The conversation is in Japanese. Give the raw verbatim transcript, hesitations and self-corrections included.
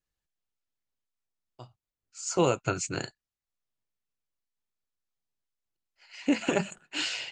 あ、そうだったんですね。